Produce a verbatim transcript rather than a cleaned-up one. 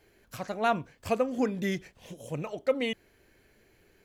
เขาทั้งล่ำเขาทั้งหุ่นดีขนหน้าอกก็มี